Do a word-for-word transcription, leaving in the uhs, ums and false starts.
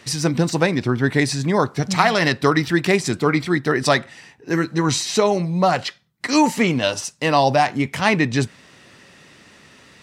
cases in Pennsylvania, thirty-three cases in New York. Thailand had thirty-three cases, thirty-three, thirty. It's like there, there was so much goofiness in all that. You kind of just